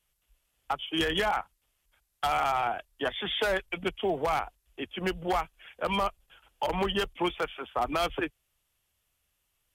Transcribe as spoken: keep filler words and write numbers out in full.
atsoyɛ ah ya hyehyɛ de to ho a etimi boa ema omo ye processes anase